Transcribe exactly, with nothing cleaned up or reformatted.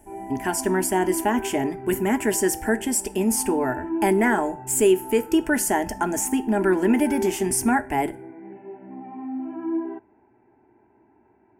and customer satisfaction with mattresses purchased in-store. And now, save fifty percent on the Sleep Number limited edition smart bed